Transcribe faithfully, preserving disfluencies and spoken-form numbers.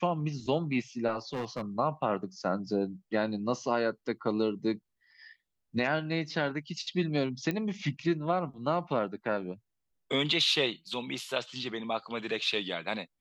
Şu an bir zombi istilası olsa ne yapardık sence? Yani nasıl hayatta kalırdık? Ne yer ne içerdik hiç bilmiyorum. Senin bir fikrin var mı? Ne yapardık abi? Önce şey zombi istilası deyince benim aklıma direkt şey geldi. Hani